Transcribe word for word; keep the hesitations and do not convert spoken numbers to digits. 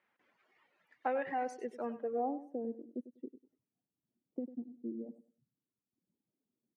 Our house is on the wrong side of the street. Definitely yes.